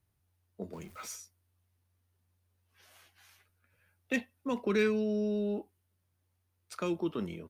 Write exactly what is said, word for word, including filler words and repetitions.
思います。で、まあ、これを使うことによっ